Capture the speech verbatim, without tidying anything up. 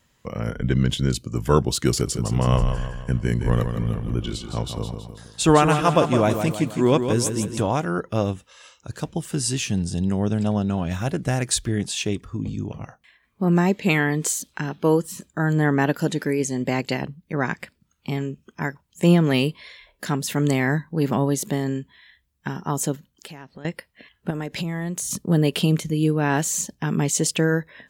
I didn't mention this, but the verbal skill sets of my mom and being grown up in a religious household. So, Rana, how about you? I think you grew up as the daughter of a couple physicians in Northern Illinois. How did that experience shape who you are? Well, my parents uh, both earned their medical degrees in Baghdad, Iraq, and our family comes from there. We've always been uh, also Catholic. But my parents, when they came to the U S, uh, my sister